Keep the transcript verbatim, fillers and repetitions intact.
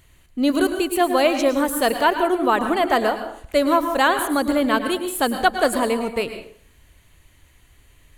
निवृत्तीचं वय जेव्हा सरकारकडून वाढवण्यात आलं तेव्हा फ्रान्समधले नागरिक संतप्त झाले होते.